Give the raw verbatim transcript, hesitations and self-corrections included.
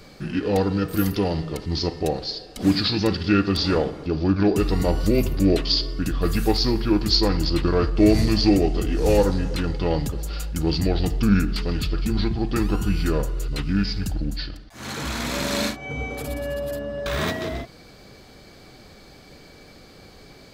И армия прем-танков на запас. Хочешь узнать, где я это взял? Я выиграл это на Вотблокс. Переходи по ссылке в описании, забирай тонны золота и армии прем-танков. И возможно ты станешь таким же крутым, как и я. Надеюсь, не круче.